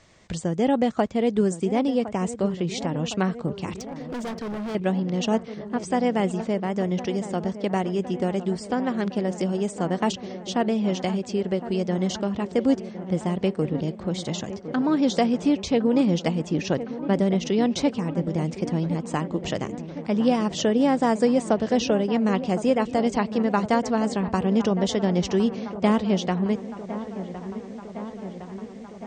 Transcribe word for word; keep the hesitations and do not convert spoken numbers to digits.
زاده را به خاطر دزدیدن یک دستگاه ریش تراش محکوم کرد. ابراهیم نژاد افسر وظیفه و دانشجوی سابق که برای دیدار دوستان و همکلاسی‌های سابقش شب هجدهم تیر به کوی دانشگاه رفته بود، به ضرب گلوله کشته شد. اما هجدهم تیر چگونه هجدهم تیر شد و دانشجویان چه کرده بودند که تا این حد سرکوب شدند؟ علی افشاری از اعضای سابق شورای مرکزی دفتر تحکیم وحدت و از رهبران جنبش دانشجویی در هجدهم